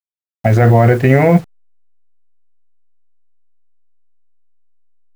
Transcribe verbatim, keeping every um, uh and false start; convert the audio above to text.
Mas agora eu tenho